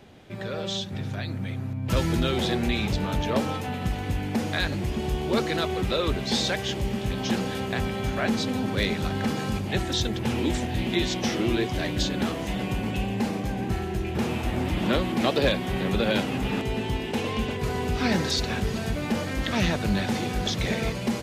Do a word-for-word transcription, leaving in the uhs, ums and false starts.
Because it defanged me. Helping those in need's my job. And working up a load of sexual tension and prancing away like a magnificent proof is truly thanks enough. No, not the hair. Never the hair. I understand. I have a nephew who's gay.